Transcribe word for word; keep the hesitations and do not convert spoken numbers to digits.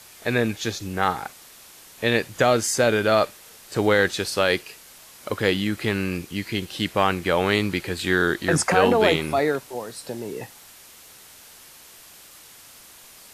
and then it's just not. And it does set it up to where it's just like, okay, you can you can keep on going because you're you're it's building. It's kind of like Fire Force to me.